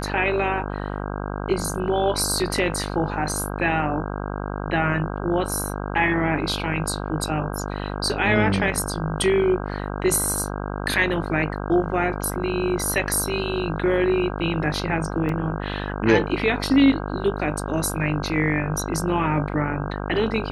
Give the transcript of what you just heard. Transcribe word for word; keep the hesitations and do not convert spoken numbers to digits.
Tyler is more suited for her style than what Ira is trying to put out. So Ira mm. tries to do this kind of like overtly sexy, girly thing that she has going on. Yeah. And if you actually look at us Nigerians, it's not our brand. I don't think